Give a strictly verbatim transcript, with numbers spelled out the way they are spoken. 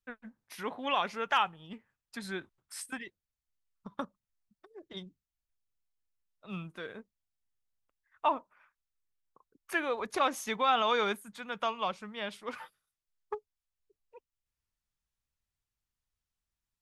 直呼老师的大名，就是私底，嗯，对。哦，这个我叫习惯了。我有一次真的当着老师面说，